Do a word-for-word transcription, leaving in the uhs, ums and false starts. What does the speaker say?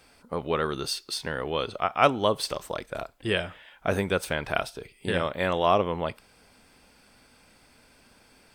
of whatever this scenario was. I, I love stuff like that. Yeah. I think that's fantastic. You yeah. know, and a lot of them, like,